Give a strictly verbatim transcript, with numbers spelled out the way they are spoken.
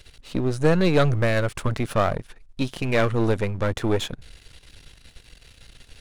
He was then a young man of twenty-five, eking out a living by tuition.